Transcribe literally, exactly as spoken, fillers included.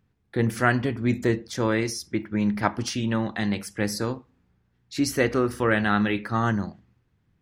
Confronted with the choice between cappuccino and espresso, she settled for an Americano.